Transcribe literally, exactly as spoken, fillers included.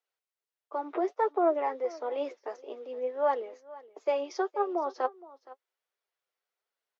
Compuesta por grandes solistas individuales, se hizo famosa